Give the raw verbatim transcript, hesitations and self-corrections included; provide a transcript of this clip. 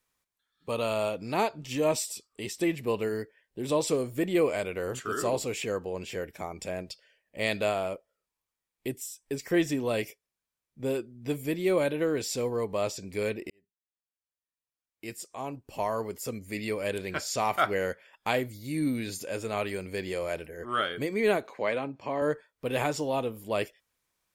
But uh, not just a stage builder, there's also a video editor True. That's also shareable in shared content. And uh, it's it's crazy, like, the the video editor is so robust and good, it, it's on par with some video editing software I've used as an audio and video editor. Right. Maybe not quite on par, but it has a lot of, like,